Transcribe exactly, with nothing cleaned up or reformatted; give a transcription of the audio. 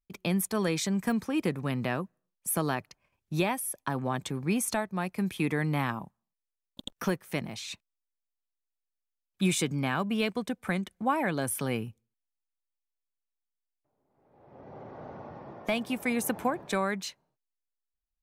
Installation Completed window, select Yes, I want to restart my computer now. Click Finish. You should now be able to print wirelessly. Thank you for your support, George.